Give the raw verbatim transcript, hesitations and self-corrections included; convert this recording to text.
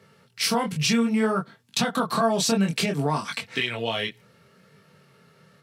Trump Junior, Tucker Carlson, and Kid Rock. Dana White.